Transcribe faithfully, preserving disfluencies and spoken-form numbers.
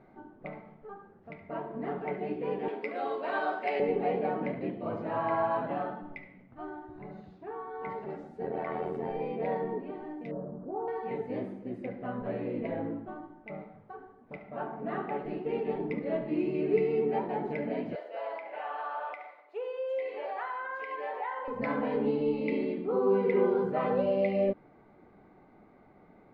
Pak na každý den budou velký mejdany vypořádat. Až se v ráji sejdem, jest, jestli se tam vejdem. Pak na každý týden bude bílým nebem černej české král. Přijde nám, přijde nám znamení, půjdu za ním.